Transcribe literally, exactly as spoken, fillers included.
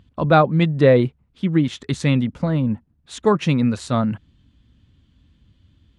About midday, he reached a sandy plain, scorching in the sun.